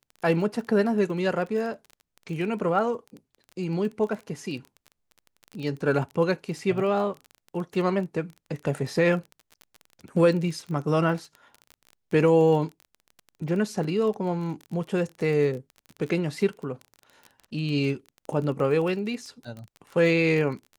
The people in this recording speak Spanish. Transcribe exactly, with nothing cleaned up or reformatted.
hay muchas cadenas de comida rápida que yo no he probado y muy pocas que sí. Y entre las pocas que sí he probado últimamente es K F C, Wendy's, McDonald's, pero yo no he salido como mucho de este pequeño círculo. Y cuando probé Wendy's, claro. fue